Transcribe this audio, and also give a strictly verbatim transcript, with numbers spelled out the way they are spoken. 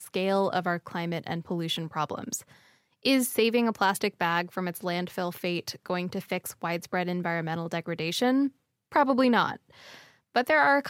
scale of our climate and pollution problems. Is saving a plastic bag from its landfill fate going to fix widespread environmental degradation? Probably not. But there are a